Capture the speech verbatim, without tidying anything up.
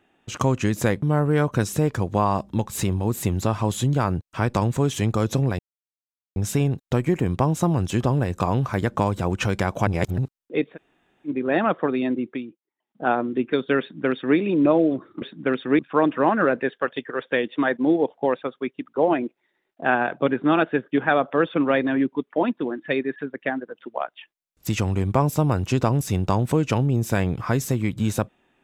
區主席 Mario Caseco 話：目前冇潛在候選人喺黨魁選舉中領先，對於聯邦新民主黨嚟講係一個有趣嘅困境。It's a dilemma for the N D P, um, because there's there's really no there's really front runner at this particular stage. Might move, of course, as we keep going, uh, but it's not as if you have a person right now you could point to and say this is the candidate to watch. 自從聯邦新民主黨前黨魁總面成喺四月二十